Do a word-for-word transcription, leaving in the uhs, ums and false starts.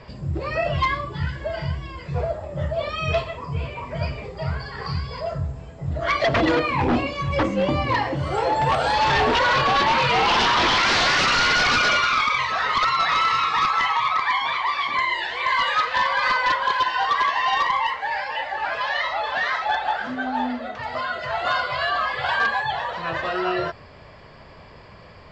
Napalay.